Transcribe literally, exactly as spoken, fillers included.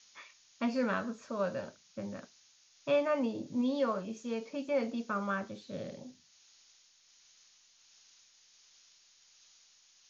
还是蛮不错的，真的。哎，那你你有一些推荐的地方吗？就是